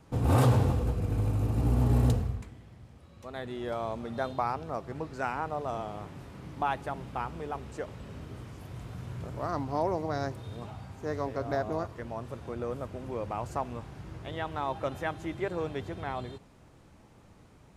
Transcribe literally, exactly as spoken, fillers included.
Con này thì mình đang bán ở cái mức giá đó là ba trăm tám mươi lăm triệu. Quá hầm hố luôn các bạn ơi. Xe còn cực đẹp luôn á. Cái món phân khối lớn là cũng vừa báo xong rồi. Anh em nào cần xem chi tiết hơn về chiếc nào thì